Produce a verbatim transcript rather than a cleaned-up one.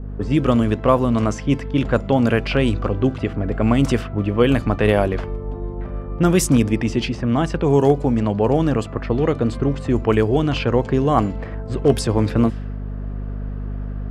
Зібрано і відправлено на схід кілька тонн речей, продуктів, медикаментів, будівельних матеріалів. Навесні дві тисячі сімнадцятого року Міноборони розпочало реконструкцію полігона «Широкий лан» з обсягом фінансування